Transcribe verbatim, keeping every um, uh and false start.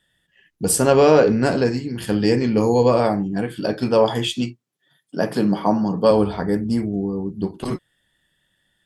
بس انا بقى النقلة دي مخلياني اللي هو بقى يعني عارف الاكل ده وحشني. الاكل المحمر بقى والحاجات دي و- والدكتور